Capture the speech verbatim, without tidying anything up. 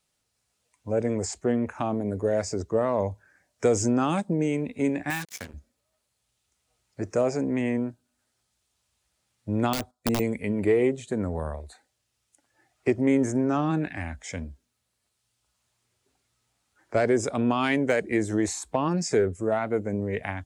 letting the spring come and the grasses grow, does not mean inaction. It doesn't mean not being engaged in the world. It means non-action. That is, a mind that is responsive rather than reactive.